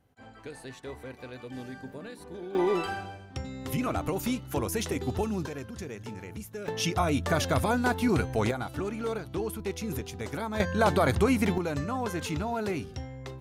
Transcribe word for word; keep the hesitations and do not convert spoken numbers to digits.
Găsește ofertele domnului Cuponescu! Vino la Profi, folosește cuponul de reducere din revistă și ai cașcaval nature Poiana Florilor două sute cincizeci de grame la doar doi virgulă nouăzeci și nouă lei.